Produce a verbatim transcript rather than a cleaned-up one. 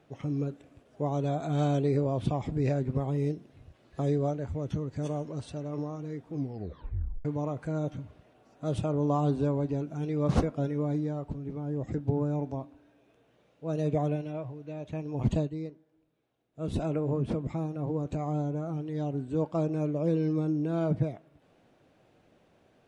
محمد وعلى آله وصحبه أجمعين. أيها الإخوة الكرام، السلام عليكم ورحمة الله وبركاته. أسأل الله عز وجل أن يوفقني وإياكم لما يحب ويرضى، وأن يجعلنا هداة مهتدين. أسأله سبحانه وتعالى أن يرزقنا العلم النافع